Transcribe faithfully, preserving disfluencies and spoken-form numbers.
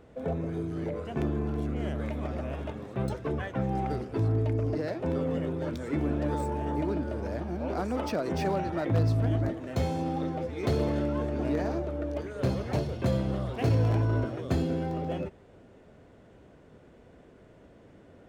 Yeah? No, he wouldn't do, he wouldn't do that. I know Charlie. Charlie's my best friend, right? Yeah?